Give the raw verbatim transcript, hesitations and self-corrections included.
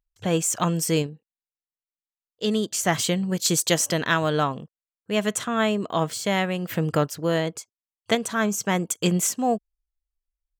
place on Zoom. In each session, which is just an hour long, we have a time of sharing from God's Word, then time spent in small